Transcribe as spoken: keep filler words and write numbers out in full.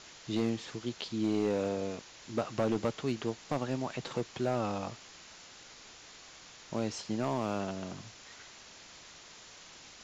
J'ai une souris qui est... Euh, bah, bah le bateau il doit pas vraiment être plat. Ouais, sinon... Euh,